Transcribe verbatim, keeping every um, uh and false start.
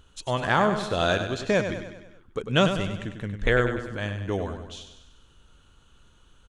on our side was heavy, but nothing could compare with Van Dorn's.